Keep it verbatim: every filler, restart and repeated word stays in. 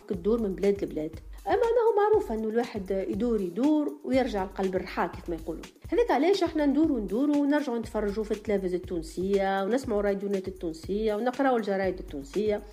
تدور من بلاد لبلاد. اما انه معروف انه الواحد يدور يدور ويرجع القلب الرحى كيف ما يقولوا. هذاك علاش احنا ندوروا ندوروا ونرجعوا نتفرجوا في التلفزيون التونسيه ونسمعوا الراديوات التونسيه ونقراوا الجرايد التونسيه.